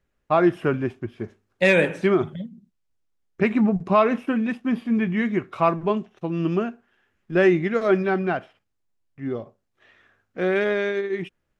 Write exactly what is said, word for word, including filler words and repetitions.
Paris Sözleşmesi, Evet. değil Hı mi? hı. Peki bu Paris Sözleşmesi'nde diyor ki karbon salınımı ile ilgili önlemler diyor.